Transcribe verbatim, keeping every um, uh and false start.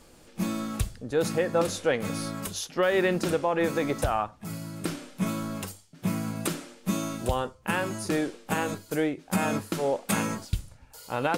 Just hit those strings straight into the body of the guitar. One and two and three and four and. And that